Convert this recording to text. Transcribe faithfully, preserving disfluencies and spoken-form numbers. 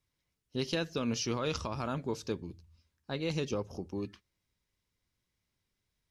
یکی از دانشجوهای خواهرم گفته بود اگه حجاب خوب بود